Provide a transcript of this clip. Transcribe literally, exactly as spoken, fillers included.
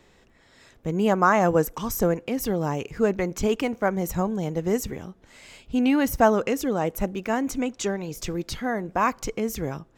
But Nehemiah was also an Israelite who had been taken from his homeland of Israel. He knew his fellow Israelites had begun to make journeys to return back to Israel.